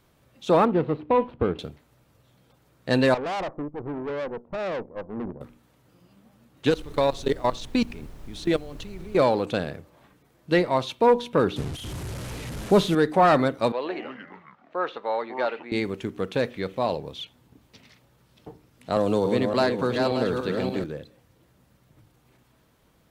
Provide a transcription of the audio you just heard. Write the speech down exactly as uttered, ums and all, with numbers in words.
So I'm just a spokesperson. And there are a lot of people who wear the tag of leader just because they are speaking. You see them on T V all the time. They are spokespersons. What's the requirement of a leader? First of all, you got to be able to protect your followers. I don't know of any black person on earth that can do that.